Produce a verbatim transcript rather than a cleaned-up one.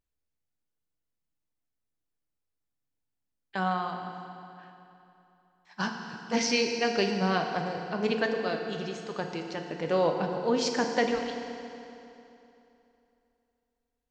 ああ。あ、私、なんか今、あの、アメリカとかイギリスとかって言っちゃったけど、あの、美味しかった料理